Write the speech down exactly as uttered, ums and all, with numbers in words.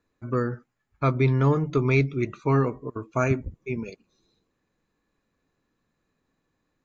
however, have been known to mate with four or five females.